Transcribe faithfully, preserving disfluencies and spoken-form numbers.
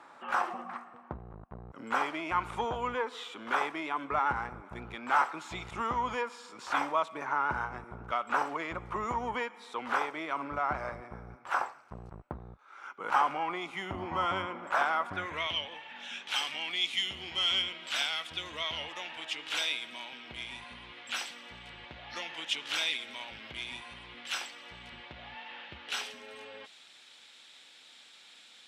Maybe I'm foolish, maybe I'm blind, thinking I can see through this and see what's behind. Got no way to prove it, so maybe I'm lying. But I'm only human after all. I'm only human after all. Don't put your blame on me. Don't put your blame on me.